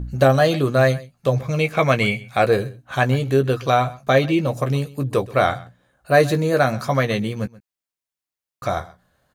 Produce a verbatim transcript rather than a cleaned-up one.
दानाय लुनाय, दंफांनि खामानि आरो हानि दो दोख्ला बायदि नखरनि उद्यगफ्रा रायजोनि रां खामायनायनि मोनसे फुंखा।